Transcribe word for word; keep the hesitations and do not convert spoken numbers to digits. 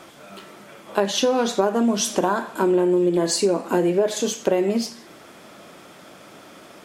Això es va demostrar amb la nominació a diversos premis